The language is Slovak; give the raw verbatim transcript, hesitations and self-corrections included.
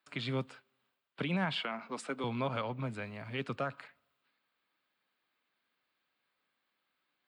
život prináša so sebou mnohé obmedzenia. Je to tak?